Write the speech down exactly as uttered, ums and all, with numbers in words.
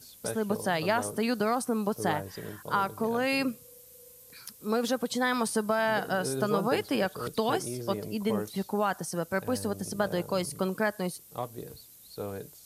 бо це. Я стаю дорослим, бо це. А коли ми вже починаємо себе становити як хтось, от ідентифікувати себе, приписувати себе до якоїсь конкретної